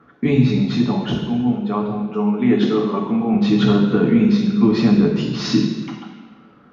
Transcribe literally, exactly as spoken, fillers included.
运行系统是公共交通中列车和公共汽车的运行路线的体系。